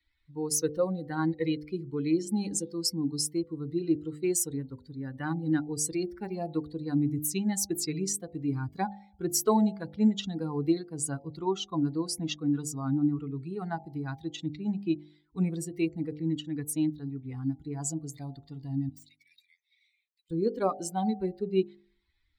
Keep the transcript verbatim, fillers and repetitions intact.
Bo svetovni dan redkih bolezni, zato smo v goste povabili profesorja doktorja Damjana Osredkarja, doktorja medicine, specialista pediatra, predstojnika kliničnega oddelka za otroško, mladostniško in razvojno nevrologijo na Pediatrični kliniki Univerzitetnega kliničnega centra Ljubljana. Prijazen pozdrav, doktor Damjan Osredkar. Dobro jutro, z nami pa je tudi